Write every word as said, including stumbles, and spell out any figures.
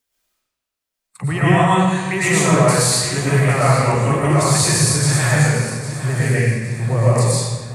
We are Israelites living in Babylon. We are citizens of heaven living in the world.